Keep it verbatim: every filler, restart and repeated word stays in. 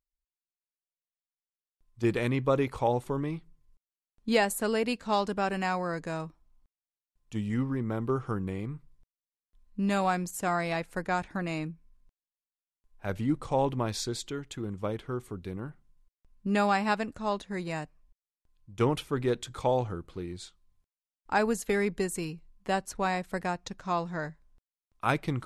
Did anybody call for me? Yes, a lady called about an hour ago. Do you remember her name? No, I'm sorry, I forgot her name. Have you called my sister to invite her for dinner? No, I haven't called her yet. Don't forget to call her, please. I was very busy. That's why I forgot to call her. I can